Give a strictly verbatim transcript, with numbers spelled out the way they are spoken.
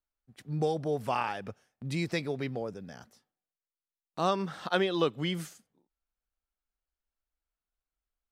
mobile vibe, do you think it will be more than that? Um, I mean, look, we've